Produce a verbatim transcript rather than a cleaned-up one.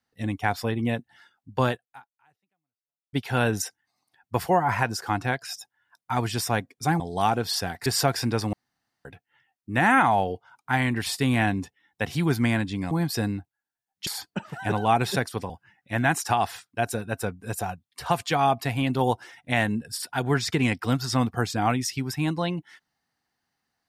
in encapsulating it. But I, I think because before I had this context, I was just like, I'm a lot of sex. Just sucks and doesn't want to be heard. Now I understand that he was managing a Williamson and a lot of sex with all, and that's tough. That's a that's a that's a tough job to handle. And I, we're just getting a glimpse of some of the personalities he was handling.